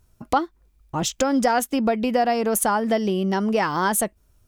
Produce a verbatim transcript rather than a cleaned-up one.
ಅಪ್ಪ, ಅಷ್ಟೊಂದ್ ಜಾಸ್ತಿ ಬಡ್ಡಿದರ ಇರೋ ಸಾಲದಲ್ಲಿ ನಮ್ಗೆ ಆಸಕ್ತಿ